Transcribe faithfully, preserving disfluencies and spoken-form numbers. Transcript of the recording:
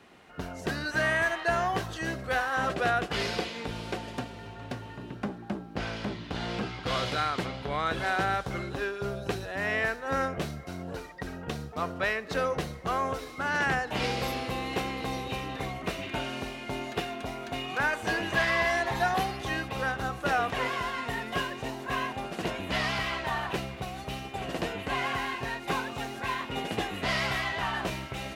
Susanna, don't you cry about me, 'cause I'm going up in Louisiana, my banjo on my knee. Now Susanna, don't you cry about me, don't you cry, Susanna. Susanna, don't you cry, Susanna.